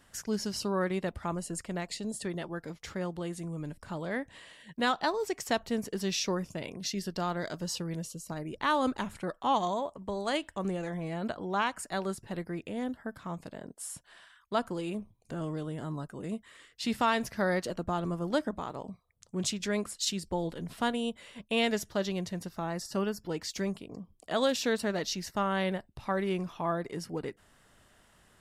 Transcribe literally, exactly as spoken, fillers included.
exclusive sorority that promises connections to a network of trailblazing women of color. Now, Ella's acceptance is a sure thing. She's a daughter of a Serena Society alum after all. Blake, on the other hand, lacks Ella's pedigree and her confidence. Luckily, though really unluckily, she finds courage at the bottom of a liquor bottle. When she drinks, she's bold and funny, and as pledging intensifies, so does Blake's drinking. Ella assures her that she's fine. Partying hard is what it